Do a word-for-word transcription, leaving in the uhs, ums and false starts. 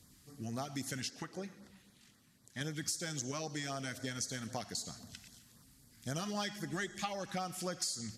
will not be finished quickly, and it extends well beyond Afghanistan and Pakistan. And unlike the great power conflicts and